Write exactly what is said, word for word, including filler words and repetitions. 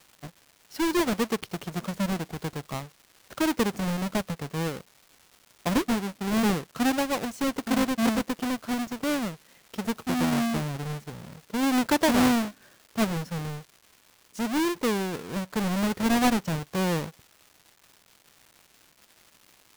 症状が出てきて気づかされることとか、疲れてるつもりなかったけど、あれ、うん、体が教えてくれること的な感じで気づくこともありますよね。という見方が、うん、多分その自分っていう枠にあんまりとらわれちゃうと、